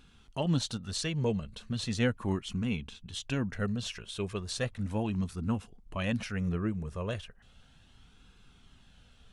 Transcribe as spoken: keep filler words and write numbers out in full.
Almost at the same moment, Missus Eyrecourt's maid disturbed her mistress over the second volume of the novel by entering the room with a letter.